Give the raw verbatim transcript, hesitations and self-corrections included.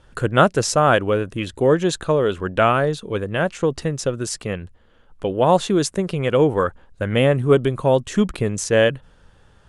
Could not decide whether these gorgeous colors were dyes or the natural tints of the skin. But while she was thinking it over, the man who had been called Tubekins said,